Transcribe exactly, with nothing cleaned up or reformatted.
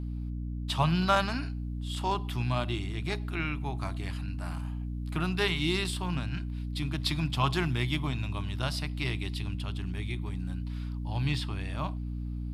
전나는 소 두 마리에게 끌고 가게 한다. 그런데 이 소는 지금, 지금 젖을 먹이고 있는 겁니다. 새끼에게 지금 젖을 먹이고 있는 어미소예요.